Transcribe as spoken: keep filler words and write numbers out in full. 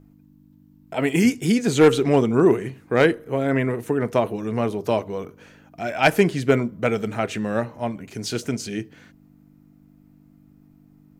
I mean, he, he deserves it more than Rui, right? Well, I mean, if we're going to talk about it, we might as well talk about it. I, I think he's been better than Hachimura on consistency.